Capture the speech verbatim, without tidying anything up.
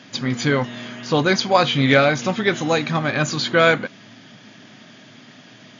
To me too. So thanks for watching, you guys. Don't forget to like, comment, and subscribe.